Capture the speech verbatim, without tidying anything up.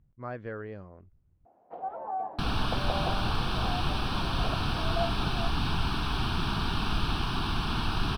my very own.